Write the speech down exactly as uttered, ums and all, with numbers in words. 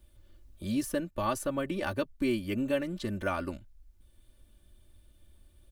ஈசன் பாசமடி அகப்பேய் எங்ஙனஞ் சென்றாலும்